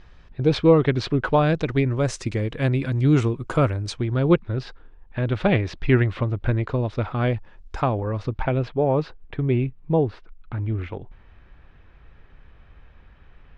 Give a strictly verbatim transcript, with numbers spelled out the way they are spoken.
In this work it is required that we investigate any unusual occurrence we may witness, and a face peering from the pinnacle of the high tower of the palace was, to me, most unusual.